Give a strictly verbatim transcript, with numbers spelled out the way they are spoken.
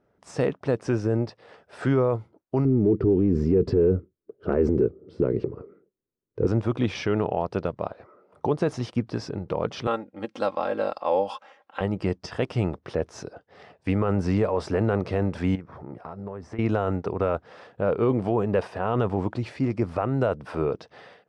Zeltplätze sind für unmotorisierte Reisende, sage ich mal. Da sind wirklich schöne Orte dabei. Grundsätzlich gibt es in Deutschland mittlerweile auch einige Trekkingplätze, wie man sie aus Ländern kennt wie ja, Neuseeland oder äh, irgendwo in der Ferne, wo wirklich viel gewandert wird.